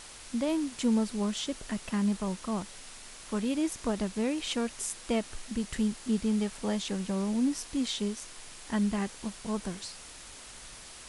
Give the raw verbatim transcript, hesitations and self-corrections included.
then you must worship a cannibal god, for it is but a very short step between eating the flesh of your own species and that of others.